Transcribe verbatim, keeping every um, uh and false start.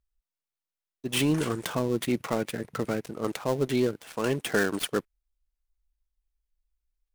The Gene Ontology Project provides an ontology of defined terms